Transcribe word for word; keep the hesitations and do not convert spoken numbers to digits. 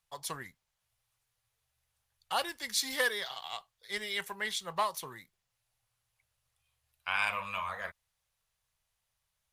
Tariq. I didn't think she had uh, any information about Tariq. I don't know. I got